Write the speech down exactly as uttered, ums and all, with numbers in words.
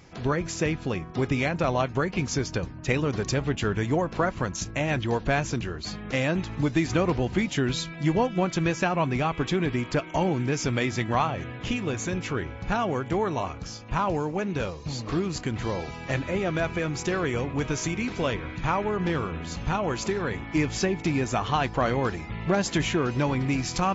Brake safely with the anti-lock braking system. Tailor the temperature to your preference and your passengers. And with these notable features, you won't want to miss out on the opportunity to own this amazing ride. Keyless entry, power door locks, power windows, cruise control, an A M F M stereo with a C D player, power mirrors, power steering. If safety is a high priority, rest assured knowing these top